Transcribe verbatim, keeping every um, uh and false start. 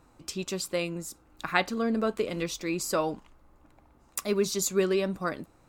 teach us things. I had to learn about the industry. So it was just really important